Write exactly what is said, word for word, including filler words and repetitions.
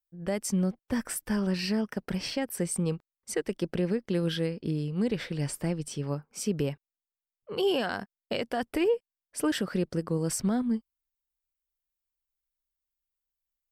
дать, но так стало жалко прощаться с ним. Все-таки привыкли уже, и мы решили оставить его себе. «Мия, это ты?» — слышу хриплый голос мамы.